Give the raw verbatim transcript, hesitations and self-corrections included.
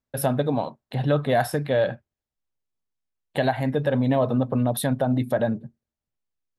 Interesante como qué es lo que hace que, que la gente termine votando por una opción tan diferente.